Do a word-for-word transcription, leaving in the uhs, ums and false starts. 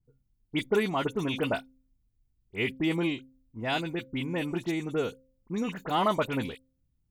ഇത്രയും അടുത്ത് നിൽക്കണ്ട. എ ടി എമ്മിൽ ഞാൻ എന്റെ പിൻ എൻട്രി ചെയ്യുന്നത് നിങ്ങൾക്ക് കാണാൻ പറ്റണില്ലേ?